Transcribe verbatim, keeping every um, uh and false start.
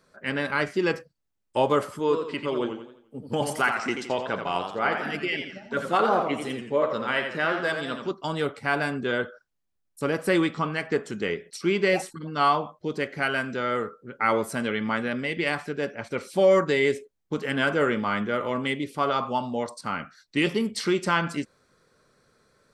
And I feel that over food people will most likely talk about, right? And again, the follow-up is important. I tell them, you know, put on your calendar. So let's say we connected today. Three days from now, put a calendar. I will send a reminder. And maybe after that, after four days, put another reminder, or maybe follow up one more time. Do you think three times is